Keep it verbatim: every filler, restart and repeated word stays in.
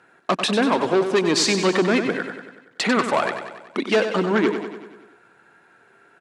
Up to now, the whole thing has seemed like a nightmare. Terrifying, but yet unreal.